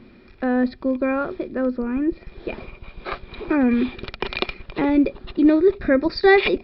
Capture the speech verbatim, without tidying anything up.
uh, schoolgirl outfit, those lines. Yeah. Um, and you know the purple stuff? It